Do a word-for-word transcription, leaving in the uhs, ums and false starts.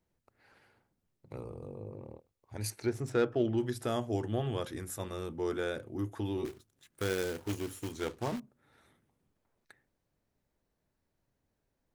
Ee, Hani stresin sebep olduğu bir tane hormon var insanı böyle uykulu ve huzursuz yapan.